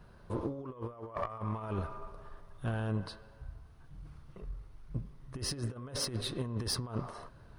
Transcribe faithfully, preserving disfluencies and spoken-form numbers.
all of our amal. And this is the message in this month.